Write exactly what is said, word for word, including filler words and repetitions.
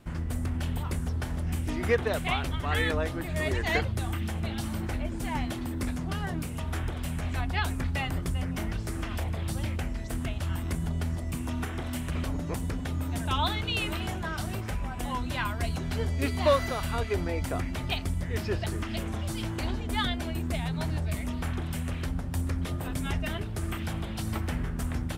Did you get that body, body language from your trip? It said, one, no, don't, then, then you're just not going to just stay on. That's all it needs. Oh, yeah, right. You just You're supposed that. to hug and make up. Okay. It's just so, excuse me, it'll be done when you say I'm a loser. That's not done?